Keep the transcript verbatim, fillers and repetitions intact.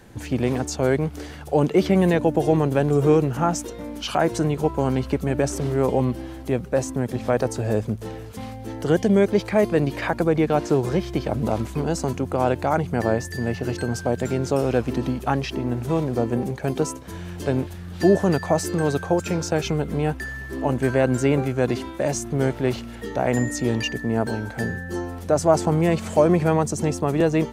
Feeling erzeugen. Und ich hänge in der Gruppe rum und wenn du Hürden hast, schreib es in die Gruppe und ich gebe mir beste Mühe, um dir bestmöglich weiterzuhelfen. Dritte Möglichkeit, wenn die Kacke bei dir gerade so richtig am Dampfen ist und du gerade gar nicht mehr weißt, in welche Richtung es weitergehen soll oder wie du die anstehenden Hürden überwinden könntest, dann buche eine kostenlose Coaching-Session mit mir und wir werden sehen, wie wir dich bestmöglich deinem Ziel ein Stück näher bringen können. Das war's von mir. Ich freue mich, wenn wir uns das nächste Mal wiedersehen.